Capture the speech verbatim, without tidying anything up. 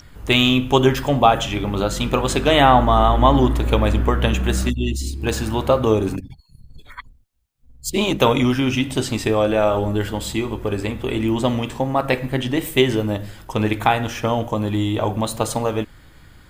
tem poder de combate, digamos assim, pra você ganhar uma, uma luta, que é o mais importante pra esses, pra esses lutadores, né? Sim, então, e o jiu-jitsu, assim, você olha o Anderson Silva, por exemplo, ele usa muito como uma técnica de defesa, né? Quando ele cai no chão, quando ele alguma situação leva ele